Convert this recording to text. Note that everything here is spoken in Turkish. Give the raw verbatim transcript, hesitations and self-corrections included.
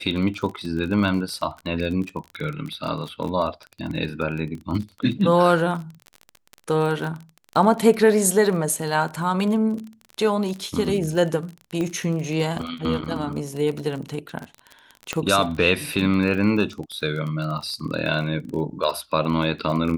filmi çok izledim hem de sahnelerini çok gördüm sağda solda, artık yani ezberledik onu. Doğru. Doğru. Ama tekrar izlerim mesela. Tahminimce onu iki kere Hmm. izledim. Bir üçüncüye hayır demem, izleyebilirim tekrar. Çok Ya B sevdim. filmlerini de çok seviyorum ben aslında. Yani bu Gaspar Noé tanır